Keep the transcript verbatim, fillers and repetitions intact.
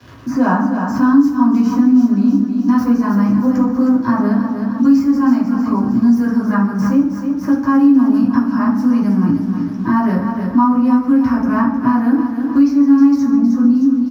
chance फाउन्डेशननि नासयजानाय गथ'फोर आरो बैसो जानायफोरखौ नोजोर होग्रा मोनसे सोरखारि नङि आफाद जुरिदोंमोन आरो मावरियाफोर थाग्रा आरो बैसो जानाय सुबुंफोरनि